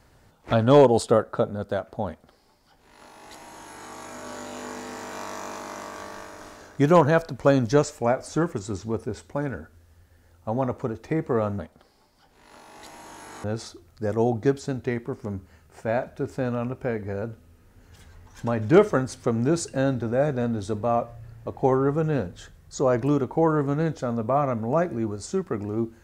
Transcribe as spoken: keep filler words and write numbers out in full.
I know it'll start cutting at that point. You don't have to plane just flat surfaces with this planer. I want to put a taper on this, that old Gibson taper from fat to thin on the peg head. My difference from this end to that end is about a quarter of an inch. So I glued a quarter of an inch on the bottom lightly with super glue